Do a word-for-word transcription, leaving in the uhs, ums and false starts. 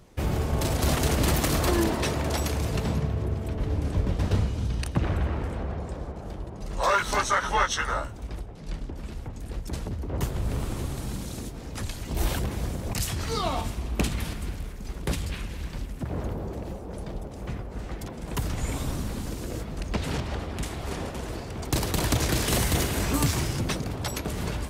Альфа захвачена.